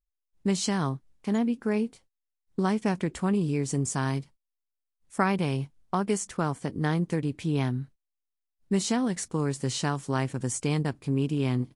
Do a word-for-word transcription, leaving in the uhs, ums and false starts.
Michelle, can I be great? Life after twenty years inside. Friday, August twelfth at nine thirty p m Michelle explores the shelf life of a stand-up comedian